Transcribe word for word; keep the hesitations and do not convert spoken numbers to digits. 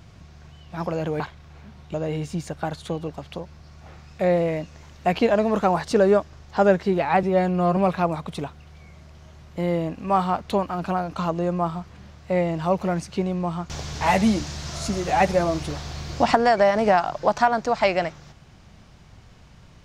waxaan ku leedahay lada heesiisa qaar soo dul qabto ee laakiin anigu markaan wax jilayo hadalkayga caadiga ah normalka wax ku jila een maaha toon aan kala ka hadlayo maaha een hawl kale aan iskiin maaha caadi sidii caadiga ah ma jira waxaad leedahay aniga waa talent waxaygane